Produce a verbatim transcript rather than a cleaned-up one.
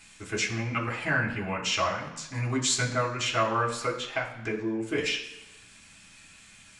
The fisherman of a heron he once shot at, and which sent out a shower of such half-dead little fish.